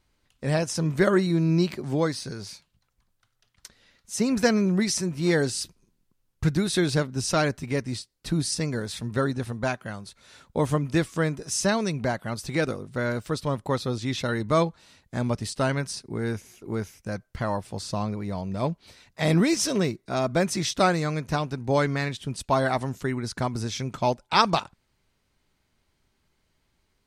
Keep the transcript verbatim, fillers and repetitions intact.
It had some very unique voices. It seems that in recent years, producers have decided to get these two singers from very different backgrounds or from different sounding backgrounds together. The first one, of course, was Yishai Ribo and Mati Steinmetz with with that powerful song that we all know. And recently, uh, Bentzi Stein, a young and talented boy, managed to inspire Avram Fried with his composition called Abba.